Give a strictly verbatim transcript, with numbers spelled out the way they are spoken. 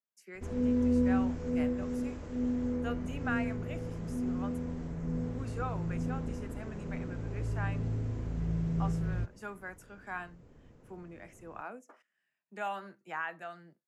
veertig, die ik dus wel kende op zich, dat die mij een berichtje ging sturen. Want hoezo, weet je wel, die zit helemaal niet meer in mijn bewustzijn. Als we zo ver teruggaan, ik voel me nu echt heel oud. Dan, ja, dan